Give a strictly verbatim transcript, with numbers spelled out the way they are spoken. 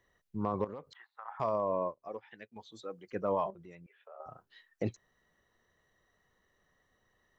ما جربتش الصراحة أروح هناك مخصوص قبل كده وأقعد يعني. فأنت